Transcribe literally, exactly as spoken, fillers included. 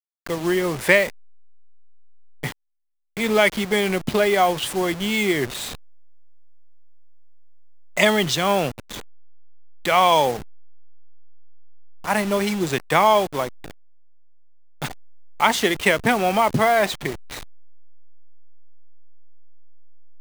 a real vet. He like he been in the playoffs for years. Aaron Jones, dog. I didn't know he was a dog like that. I should have kept him on my prize pick.